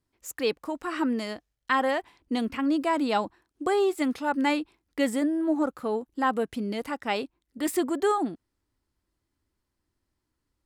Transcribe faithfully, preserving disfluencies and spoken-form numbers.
स्क्रेपखौ फाहामनो आरो नोंथांनि गारिआव बै जोंख्लाबनाय, गोजोन महरखौ लाबोफिन्नो थाखाय गोसो गुदुं!